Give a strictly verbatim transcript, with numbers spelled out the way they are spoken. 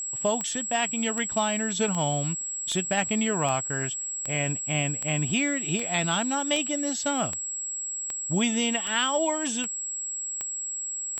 folks, sit back in your recliners at home, sit back in your rockers, and and and here here and I'm not making this up. Within hours